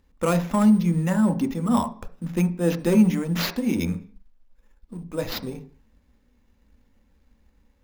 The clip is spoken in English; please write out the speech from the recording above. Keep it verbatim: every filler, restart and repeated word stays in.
but I find you now give him up, and think there's danger in staying. Oh, bless me!